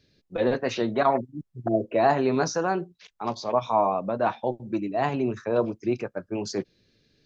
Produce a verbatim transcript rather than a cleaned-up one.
بدات اشجعهم كاهلي مثلا. انا بصراحه بدا حبي للاهلي من خلال ابو تريكه في ألفين وستة.